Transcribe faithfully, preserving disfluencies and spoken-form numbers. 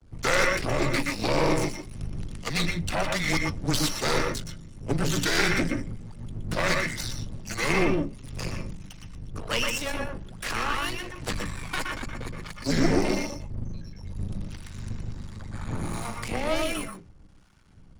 That kind of love. I mean, talking with respect, understanding, kindness, you know? Glacier? Kind? Okay.